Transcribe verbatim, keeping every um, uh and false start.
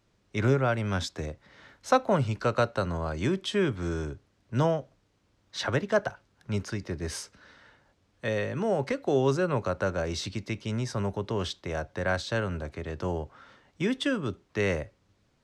いろいろありまして、昨今引っかかったのは YouTube の喋り方についてです。えー、もう結構大勢の方が意識的にそのことをしてやってらっしゃるんだけれど、 YouTube って